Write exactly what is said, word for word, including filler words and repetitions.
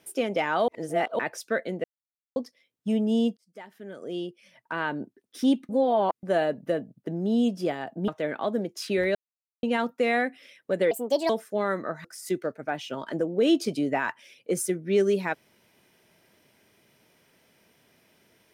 stand out as an expert in the field, you need to definitely um, keep all the, the, the media out there and all the material out there, whether it's in digital form or super professional. And the way to do that is to really have